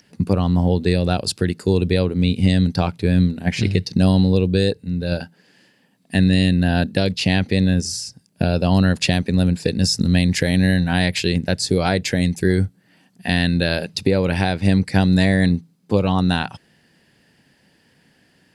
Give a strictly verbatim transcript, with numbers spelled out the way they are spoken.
and put on the whole deal. That was pretty cool to be able to meet him and talk to him and actually mm-hmm. get to know him a little bit. And uh, and then uh, Doug Champion is uh, the owner of Champion Living Fitness and the main trainer. And I actually, that's who I trained through. And uh, to be able to have him come there and put on that